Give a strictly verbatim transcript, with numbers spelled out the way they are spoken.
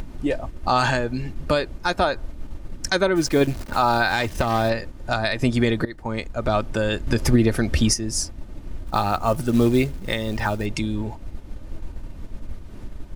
Yeah. Um, but I thought, I thought it was good. Uh, I thought, uh, I think you made a great point about the, the three different pieces uh, of the movie and how they do